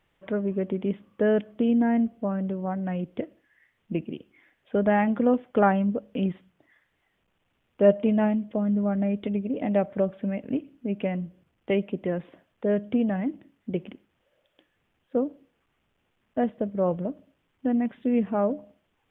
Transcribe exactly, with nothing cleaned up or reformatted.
we get it is thirty-nine point one eight degree. So the angle of climb is thirty-nine point one eight degree, and approximately we can take it as thirty-nine degree. So that's the problem. Then next we have